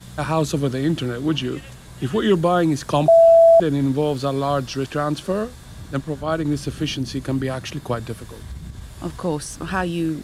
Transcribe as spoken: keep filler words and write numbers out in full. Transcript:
a house over the internet, would you? If what you're buying is complex and involves a large risk transfer, then providing this efficiency can be actually quite difficult. Of course. How you